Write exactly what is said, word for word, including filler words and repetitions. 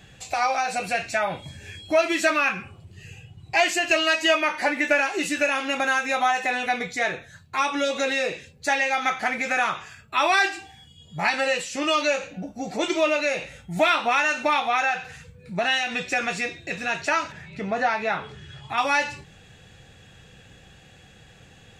होगा सबसे अच्छा हो। कोई भी सामान ऐसे चलना चाहिए मक्खन की तरह। इसी तरह हमने बना दिया हमारे चैनल का मिक्सचर, आप लोगों के लिए चलेगा मक्खन की तरह। आवाज भाई मेरे सुनोगे, खुद बोलोगे वाह भारत वाह भारत। बनाया मिक्सचर मशीन इतना अच्छा कि मजा आ गया। आवाज